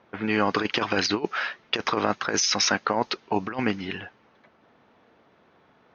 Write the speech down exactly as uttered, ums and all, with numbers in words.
Avenue André Kervazo, quatre-vingt-treize, cent cinquante Aublanc-Mesnil